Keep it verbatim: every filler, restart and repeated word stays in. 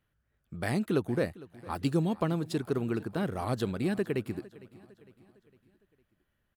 பேங்க்ல கூட அதிகமா பணம் வச்சிருக்கவங்களுக்கு தான் ராஜ மரியாதை கிடைக்குது.